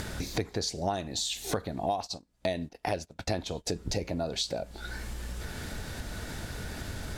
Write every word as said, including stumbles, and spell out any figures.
I think this line is freaking awesome and has the potential to take another step.